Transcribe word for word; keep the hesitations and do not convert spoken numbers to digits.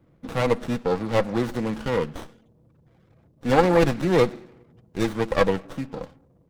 the kind of people who have wisdom and courage. The only way to do it is with other people.